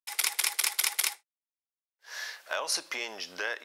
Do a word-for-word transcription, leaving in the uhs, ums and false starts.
A L C pięć D